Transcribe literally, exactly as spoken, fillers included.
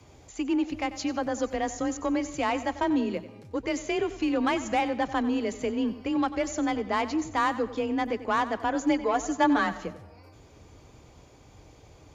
significativa das operações comerciais da família. O terceiro filho mais velho da família, Selim, tem uma personalidade instável que é inadequada para os negócios da máfia.